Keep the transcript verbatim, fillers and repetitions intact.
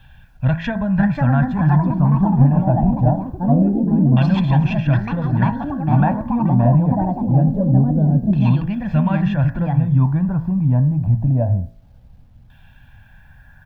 रक्षाबंधन सणाचे महत्त्व समजून घेण्यासाठीच्या अणुवंशशास्त्रज्ञ मॅथ्यू मॅरियट यांच्या योगदानाची नोंद समाजशास्त्रज्ञ योगेंद्र सिंग यांनी घेतली आहे.